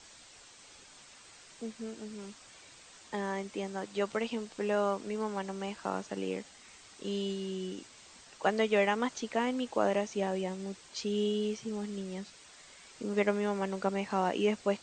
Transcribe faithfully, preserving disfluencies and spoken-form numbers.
Ujú, ujú. Ah, entiendo. Yo, por ejemplo, mi mamá no me dejaba salir y cuando yo era más chica en mi cuadra sí había muchísimos niños, y- pero mi mamá nunca me dejaba. Y después